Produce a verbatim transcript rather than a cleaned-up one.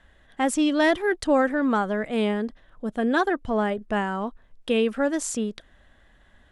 as he led her toward her mother and, with another polite bow, gave her the seat.